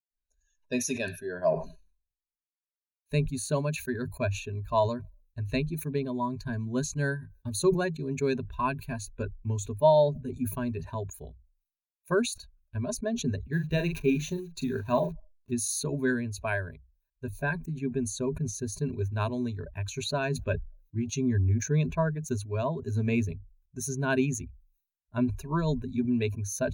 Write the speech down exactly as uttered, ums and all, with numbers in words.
Thanks again for your help. Thank you so much for your question, caller. And thank you for being a longtime listener. I'm so glad you enjoy the podcast, but most of all, that you find it helpful. First, I must mention that your dedication to your health is so very inspiring. The fact that you've been so consistent with not only your exercise, but reaching your nutrient targets as well is amazing. This is not easy. I'm thrilled that you've been making such